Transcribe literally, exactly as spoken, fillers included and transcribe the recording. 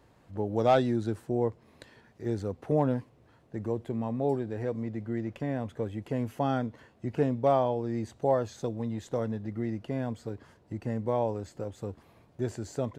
But what I use it for is a pointer to go to my motor to help me degree the cams, because you can't find, you can't buy all of these parts. So when you're starting to degree the cams, so you can't buy all this stuff. So this is something